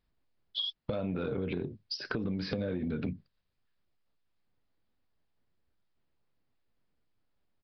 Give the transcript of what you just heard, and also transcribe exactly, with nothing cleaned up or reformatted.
Ben de öyle sıkıldım, bir seni arayayım dedim.